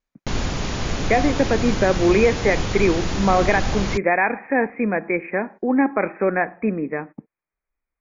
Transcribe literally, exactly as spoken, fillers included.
Ja des de petita volia ser actriu, malgrat considerar-se a si mateixa una persona tímida.